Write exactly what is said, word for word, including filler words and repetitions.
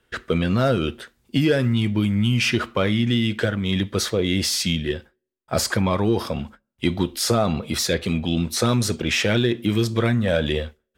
их поминают, и они бы нищих поили и кормили по своей силе, а скоморохам и гутцам и всяким глумцам запрещали и возбраняли,